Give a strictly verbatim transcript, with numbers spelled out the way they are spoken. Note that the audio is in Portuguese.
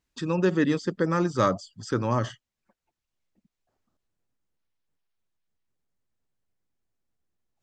não deveriam ser penalizados. Você não acha?